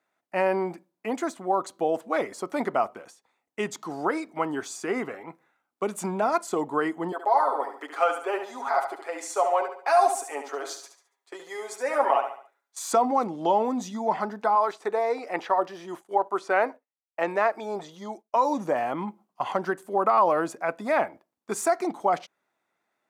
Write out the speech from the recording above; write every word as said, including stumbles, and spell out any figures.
And interest works both ways. So think about this. It's great when you're saving, but it's not so great when you're borrowing, because then you have to pay someone else interest to use their money. Someone loans you one hundred dollars today and charges you four percent, and that means you owe them one hundred four dollars at the end. The second question